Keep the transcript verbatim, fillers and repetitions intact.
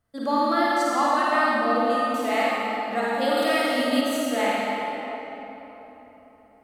एल्बममा छवटा मौलिक ट्र्याक र एउटा रिमिक्स ट्र्याक।